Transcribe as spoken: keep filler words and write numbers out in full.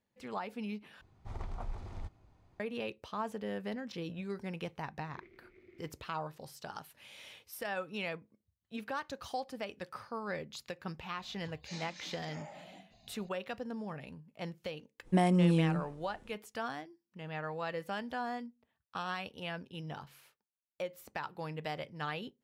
through life and you radiate positive energy, you're going to get that back. It's powerful stuff. So, you know, you've got to cultivate the courage, the compassion, and the connection to wake up in the morning and think, Menu. no matter what gets done, no matter what is undone, I am enough. It's about going to bed at night